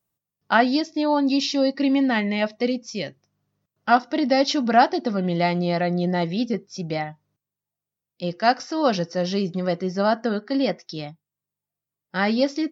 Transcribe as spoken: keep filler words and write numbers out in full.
А если он еще и криминальный авторитет? А в придачу брат этого миллионера ненавидит тебя. И как сложится жизнь в этой золотой клетке? А если